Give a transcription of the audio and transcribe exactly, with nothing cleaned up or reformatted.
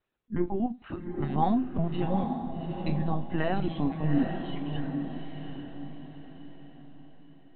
Le groupe vend environ exemplaires de son journal.